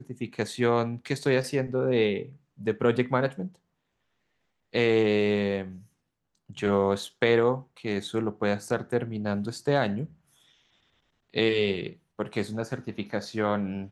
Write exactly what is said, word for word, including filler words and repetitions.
certificación que estoy haciendo de, de Project Management. Eh, yo espero que eso lo pueda estar terminando este año, eh, porque es una certificación